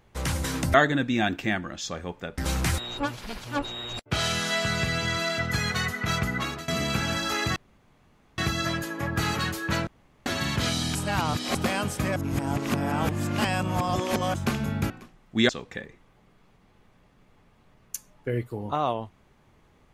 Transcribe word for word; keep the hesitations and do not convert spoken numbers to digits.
We are going to be on camera, so I hope that... We are okay. Very cool. Oh.